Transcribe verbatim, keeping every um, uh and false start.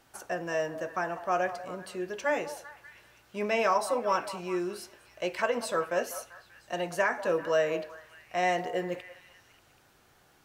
and then the final product into the trays. You may also want to use a cutting surface, an X-Acto blade, and in the